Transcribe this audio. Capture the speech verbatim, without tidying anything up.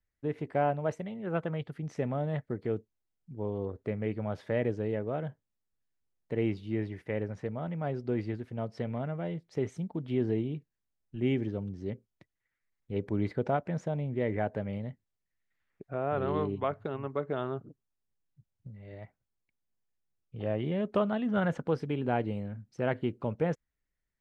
Vai ficar, não vai ser nem exatamente no fim de semana, né? Porque eu vou ter meio que umas férias aí agora. Três dias de férias na semana e mais dois dias do final de semana. Vai ser cinco dias aí livres, vamos dizer. E aí por isso que eu tava pensando em viajar também, né? Caramba, E, bacana, bacana. é, e aí eu tô analisando essa possibilidade ainda. Será que compensa?